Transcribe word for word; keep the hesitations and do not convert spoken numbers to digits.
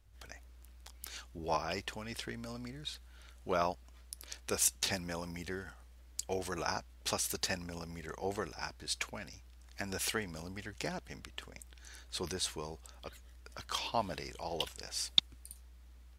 Why twenty-three millimeters? Well, the ten millimeter overlap plus the ten millimeter overlap is twenty, and the three millimeter gap in between. So this will ac- accommodate all of this.